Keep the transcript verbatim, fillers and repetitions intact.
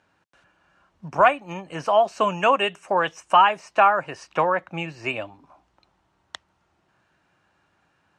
Brighton is also noted for its five-star historic museum.